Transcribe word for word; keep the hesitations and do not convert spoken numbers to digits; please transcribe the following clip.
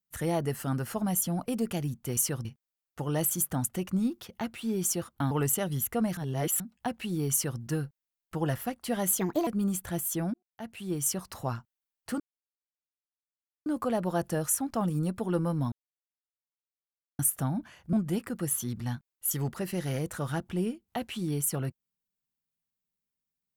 Prêt à des fins de formation et de qualité sur D. Pour l'assistance technique, appuyez sur un. Pour le service commercial, appuyez sur deux. Pour la facturation et l'administration, appuyez sur trois. Tous nos collaborateurs sont en ligne pour le moment. Instant, dès que possible. Si vous préférez être rappelé, appuyez sur le